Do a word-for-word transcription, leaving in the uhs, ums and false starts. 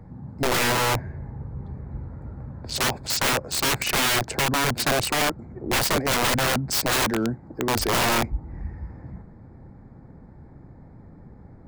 Yeah. Soft, soft, soft shell turtle of some sort. It wasn't a red slider. It was a